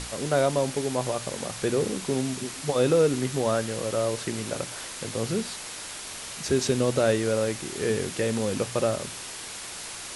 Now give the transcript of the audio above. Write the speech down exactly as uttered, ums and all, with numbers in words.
una gama un poco más baja nomás, pero con un modelo del mismo año, ¿verdad? O similar. Entonces, se, se nota ahí, ¿verdad? Que, eh, que hay modelos para,